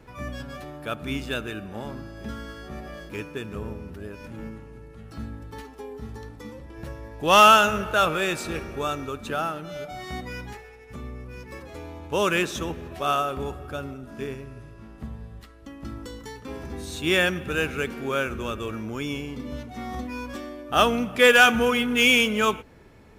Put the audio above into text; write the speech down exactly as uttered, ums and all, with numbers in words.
Capilla del monte, que te nombre a ti. Cuántas veces cuando chango por esos pagos canté, siempre recuerdo a Don Muín, aunque era muy niño.